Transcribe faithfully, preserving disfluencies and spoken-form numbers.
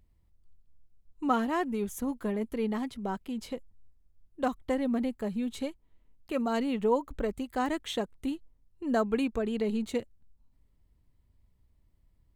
મારા દિવસો ગણતરીના જ બાકી છે. ડૉક્ટરે મને કહ્યું છે કે મારી રોગપ્રતિકારક શક્તિ નબળી પડી રહી છે.